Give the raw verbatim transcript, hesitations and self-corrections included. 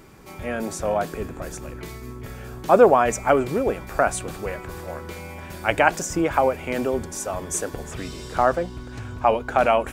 and so I paid the price later. Otherwise, I was really impressed with the way it performed. I got to see how it handled some simple three D carving, how it cut out